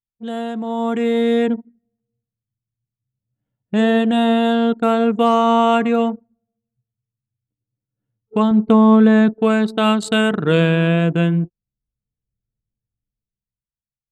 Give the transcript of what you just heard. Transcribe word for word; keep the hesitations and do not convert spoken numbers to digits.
de morir en el Calvario. Cuánto le cuesta ser redento.